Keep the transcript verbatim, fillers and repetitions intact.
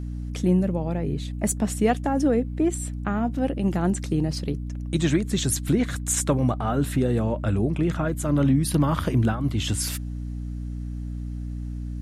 kleiner geworden ist. Es passiert also etwas, aber in ganz kleinen Schritten. In der Schweiz ist es Pflicht, da muss man alle vier Jahre eine Lohngleichheitsanalyse machen. Im Land ist es